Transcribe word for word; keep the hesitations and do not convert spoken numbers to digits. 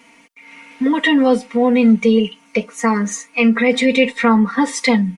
Morton was born in Dale, Texas, and graduated from Houston.